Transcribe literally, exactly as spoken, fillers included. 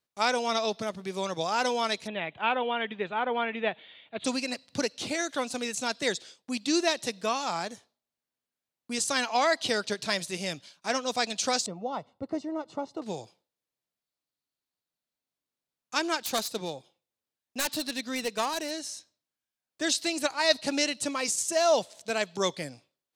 I don't want to open up or be vulnerable. I don't want to connect. I don't want to do this. I don't want to do that. And so we can put a character on somebody that's not theirs. We do that to God. We assign our character at times to him. I don't know if I can trust him. Why? Because you're not trustable. I'm not trustable. Not to the degree that God is. There's things that I have committed to myself that I've broken.